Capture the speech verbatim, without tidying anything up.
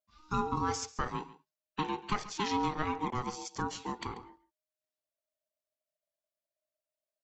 Ambroise Paré est le quartier général de la résistance locale.